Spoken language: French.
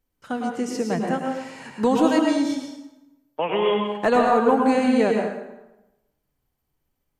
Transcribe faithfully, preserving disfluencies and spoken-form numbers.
Notre invité ce matin. Bonjour Rémi. Bonjour. Alors Longueuil,